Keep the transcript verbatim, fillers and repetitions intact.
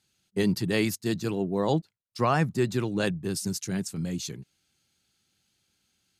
In today's digital world, drive digital-led business transformation.